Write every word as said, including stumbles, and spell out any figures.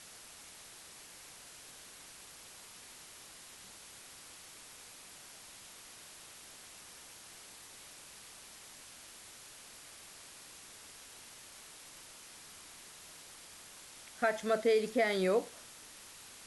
Kaçma tehliken yok.